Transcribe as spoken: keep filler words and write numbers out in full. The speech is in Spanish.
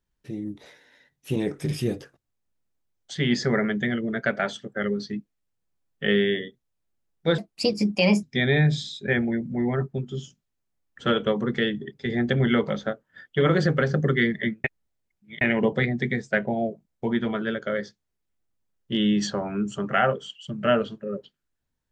sin, sin electricidad. Sí, seguramente en alguna catástrofe, algo así. Eh, pues Sí, sí, tienes, tienes eh, muy, muy buenos puntos, sobre todo porque hay, que hay gente muy loca. O sea, yo creo que se presta porque en, en Europa hay gente que está como un poquito mal de la cabeza y son, son raros, son raros, son raros.